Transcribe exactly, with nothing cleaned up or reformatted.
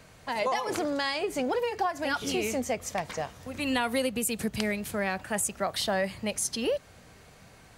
Hey, that was amazing. What have you guys been Thank up you. to since X Factor? We've been uh, really busy preparing for our classic rock show next year.